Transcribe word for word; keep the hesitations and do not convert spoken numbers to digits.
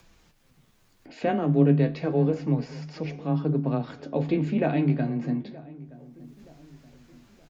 Ferner wurde der Terrorismus zur Sprache gebracht, auf den viele eingegangen sind.